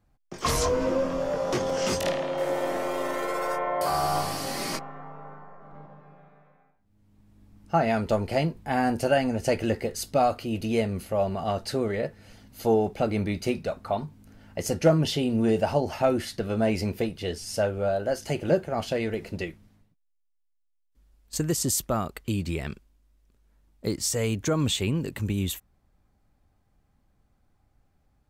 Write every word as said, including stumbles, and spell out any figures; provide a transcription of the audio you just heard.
Hi, I'm Dom Kane, and today I'm going to take a look at Spark E D M from Arturia for plugin boutique dot com. It's a drum machine with a whole host of amazing features, so uh, let's take a look and I'll show you what it can do. So this is Spark E D M. It's a drum machine that can be used